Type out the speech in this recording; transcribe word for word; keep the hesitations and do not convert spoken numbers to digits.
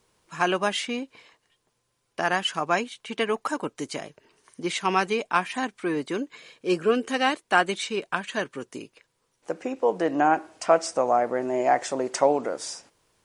ভালোবাসে, তারা সবাই সেটা রক্ষা করতে চায়। যে সমাজে আশার প্রয়োজন, এই গ্রন্থাগার তাদের সেই আশার প্রতীক। The people did not touch the library and they actually told us.